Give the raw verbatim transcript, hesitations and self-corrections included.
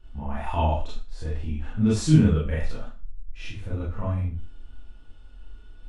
"My heart," said he, "and the sooner the better." She fell a-crying.